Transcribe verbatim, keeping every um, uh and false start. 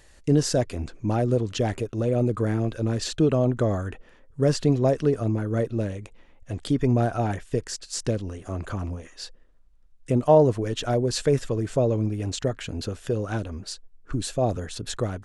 In a second, my little jacket lay on the ground, and I stood on guard, resting lightly on my right leg and keeping my eye fixed steadily on Conway's. In all of which I was faithfully following the instructions of Phil Adams, whose father subscribed